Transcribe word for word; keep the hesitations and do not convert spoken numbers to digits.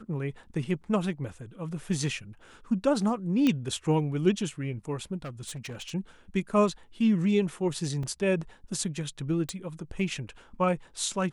certainly the hypnotic method of the physician, who does not need the strong religious reinforcement of the suggestion because he reinforces instead the suggestibility of the patient by slight